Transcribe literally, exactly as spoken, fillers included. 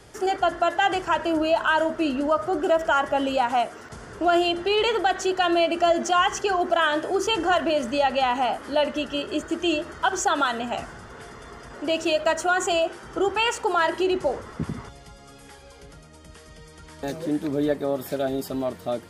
ने तत्परता दिखाते हुए आरोपी युवक को गिरफ्तार कर लिया है। वहीं पीड़ित बच्ची का मेडिकल जांच के उपरांत उसे घर भेज दिया गया है। लड़की की स्थिति अब सामान्य है। देखिए कछवा से रुपेश कुमार की रिपोर्ट। चिंटू भैया की ओर से रही समर्थक